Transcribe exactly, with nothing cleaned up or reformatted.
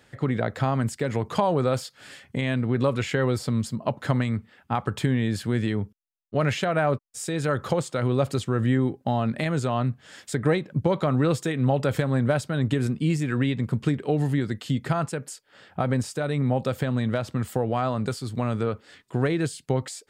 equity dot com and schedule a call with us. And we'd love to share with some, some upcoming opportunities with you. I want to shout out Cesar Costa, who left us a review on Amazon. It's a great book on real estate and multifamily investment and gives an easy to read and complete overview of the key concepts. I've been studying multifamily investment for a while, and this is one of the greatest books